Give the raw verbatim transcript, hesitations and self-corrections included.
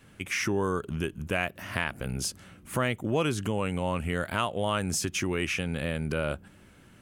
make sure that that happens. Frank, what is going on here? Outline the situation and uh,